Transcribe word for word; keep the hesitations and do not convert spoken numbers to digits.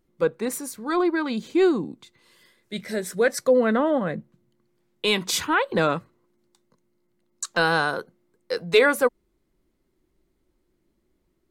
But this is really, really huge because what's going on in China, uh, there's a